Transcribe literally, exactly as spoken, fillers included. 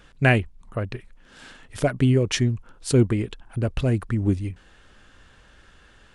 Nay, cried Dick, if that be your tune, so be it, and a plague be with you.